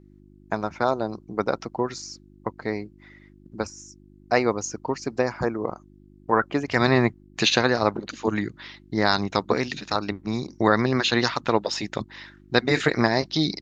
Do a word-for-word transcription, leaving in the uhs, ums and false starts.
انا فعلا بدأت كورس. اوكي. بس ايوه، بس الكورس بداية حلوة. وركزي كمان انك تشتغلي على بورتفوليو، يعني طبقي اللي بتتعلميه واعملي مشاريع حتى لو بسيطة. ده بيفرق معاكي